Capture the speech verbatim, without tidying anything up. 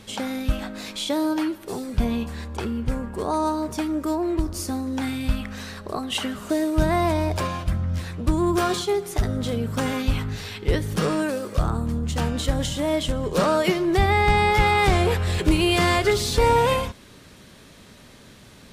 水生命丰沛，抵不过天公不作美。往事回味，不过是叹几回。日复日望穿秋水，说我愚昧。你爱着谁？